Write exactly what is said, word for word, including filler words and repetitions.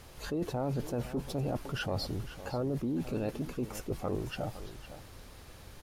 Creta wird sein Flugzeug abgeschossen, Carnaby gerät in Kriegsgefangenschaft.